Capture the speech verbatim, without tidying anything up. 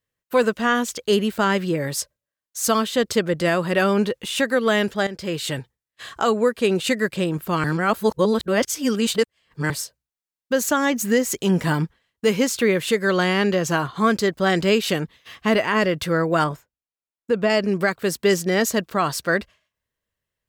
For the past eighty-five years, Sasha Thibodeau had owned Sugarland Plantation, a working sugarcane farm. Besides this income, the history of Sugarland as a haunted plantation had added to her wealth. The bed and breakfast business had prospered,